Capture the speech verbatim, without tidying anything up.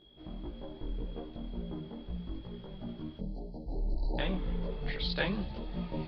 Okay, interesting.